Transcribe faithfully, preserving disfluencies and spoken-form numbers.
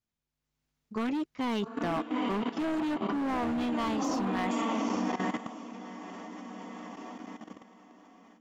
ご理解とご協力をお願いします。